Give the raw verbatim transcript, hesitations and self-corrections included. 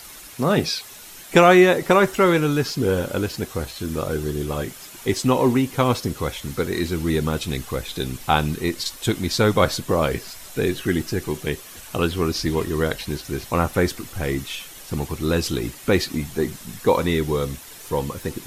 Nice. Can I uh, can I throw in a listener a listener question that I really liked? It's not a recasting question, but it is a reimagining question, and it took me so by surprise that it's really tickled me. And I just want to see what your reaction is to this. On our Facebook page, someone called Leslie, basically they got an earworm from, I think,